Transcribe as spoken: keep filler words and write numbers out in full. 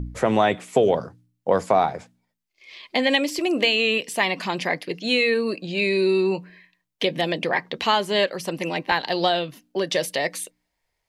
from like four or five. And then I'm assuming they sign a contract with you, you give them a direct deposit or something like that. I love logistics.